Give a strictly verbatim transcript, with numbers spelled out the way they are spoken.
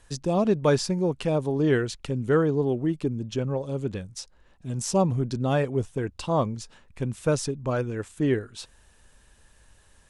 is doubted by single cavaliers can very little weaken the general evidence, and some who deny it with their tongues confess it by their fears.